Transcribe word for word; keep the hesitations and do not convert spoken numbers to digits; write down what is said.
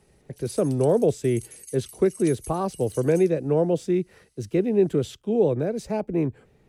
to some normalcy as quickly as possible. For many, that normalcy is getting into a school, and that is happening